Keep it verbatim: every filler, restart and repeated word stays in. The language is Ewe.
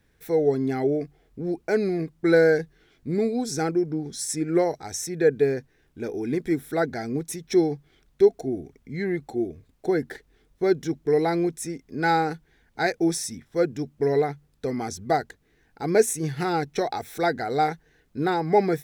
fewɔnyawo wu enu kple nuwuzãɖuɖu si lɔ asiɖeɖe le Olympic flaga ŋuti tso Toko Yuriko Koik ƒe dukplɔla ŋuti na I O C ƒe dukplɔla Thomas Bach, ame si hã tsɔ aflaga la na mɔmefia